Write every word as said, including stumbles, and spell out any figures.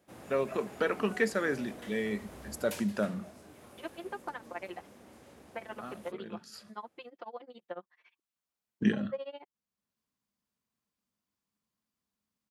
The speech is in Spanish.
Pero, co- pero ¿con qué sabes li- eh, estar pintando? Yo pinto con acuarelas, pero lo que Ah, te digo, acuarelas. no pinto bonito. No Ya. sé